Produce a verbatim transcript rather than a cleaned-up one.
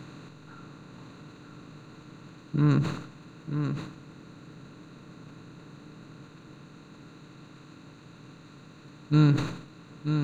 امم امم امم امم